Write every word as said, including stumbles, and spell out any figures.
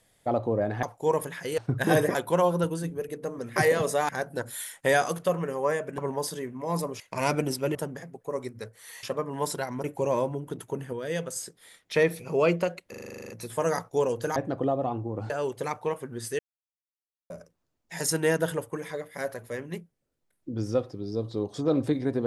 على كوره يعني. الكوره في الحقيقه هذه الكوره واخده جزء كبير جدا من الحقيقه وسائل حياتنا. هي اكتر من هوايه بالنسبه للمصري معظم الش- يعني انا بالنسبه لي أنا بحب الكوره جدا. الشباب المصري عمال الكوره اه ممكن تكون هوايه، بس شايف هوايتك آه، تتفرج على الكوره وتلعب حياتنا كلها عباره عن كوره. او تلعب كوره في البلاي ستيشن، تحس ان هي داخله في كل حاجه في حياتك، فاهمني؟ بالظبط بالظبط، وخصوصا فكره